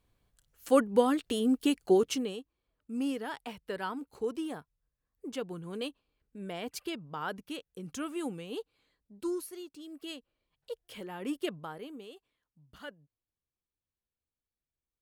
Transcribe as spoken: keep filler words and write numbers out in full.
fit بال team کے coach نے میرا احترام کھو دیا جب انہوں نے میچ کے بعد کے انٹرویو میں دوسری ٹیم کے ایک کھلاڑی کے بارے میں بھد